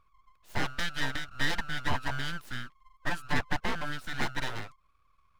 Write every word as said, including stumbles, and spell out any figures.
ਸਾਡੀ ਜਿਹੜੀ ਡੇਢ ਬੀਘਾ ਜ਼ਮੀਨ ਸੀ, ਉਸ ਦਾ ਪਤਾ ਨਹੀਂ ਸੀ ਲੱਗ ਰਿਹਾ।